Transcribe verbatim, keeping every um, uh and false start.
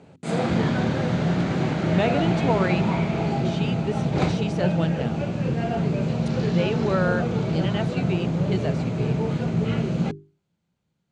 Megan and Tori, she, this is what she says went down. They were in an S U V, his S U V.